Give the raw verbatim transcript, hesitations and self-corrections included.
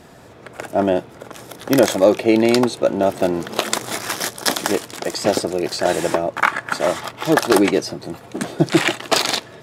I mean, you know, some okay names, but nothing to get excessively excited about. So hopefully we get something.